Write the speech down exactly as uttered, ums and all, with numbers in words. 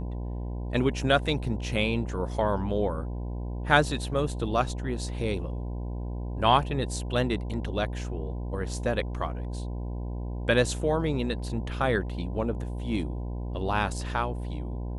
and which nothing can change or harm more, has its most illustrious halo, not in its splendid intellectual or aesthetic products, but as forming in its entirety one of the few, alas how few,